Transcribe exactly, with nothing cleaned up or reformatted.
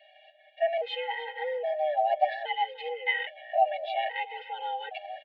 فمن شاء آمن ودخل الجنة ومن شاء كفر